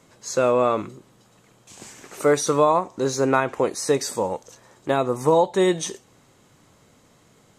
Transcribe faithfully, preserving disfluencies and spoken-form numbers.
So, um, first of all, this is a nine point six volt. Now, the voltage